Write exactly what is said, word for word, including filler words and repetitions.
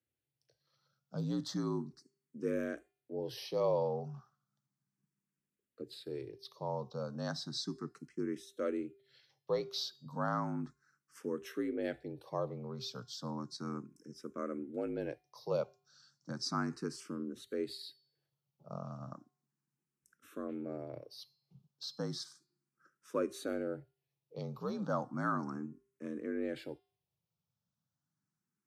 a YouTube that will show, let's see, it's called uh, NASA Supercomputer Study Breaks Ground for Tree Mapping Carving Research. So it's a it's about a one minute clip that scientists from the space uh, from uh, Space Flight Center in Greenbelt, Maryland, and International